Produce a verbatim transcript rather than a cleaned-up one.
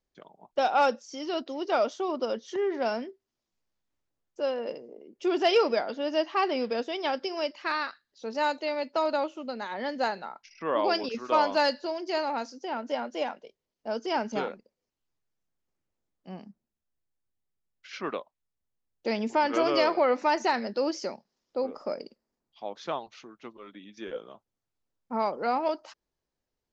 讲了。的啊，骑着独角兽的之人，在就是在右边，所以在他的右边，所以你要定位他。首先要定位倒吊树的男人在哪儿。是啊，如果你放在中间的话，是这样这样这样的，然后这样这样的。嗯，是的。对，你放中间或者放下面都行，都可以。好像是这么理解的。好，然后他。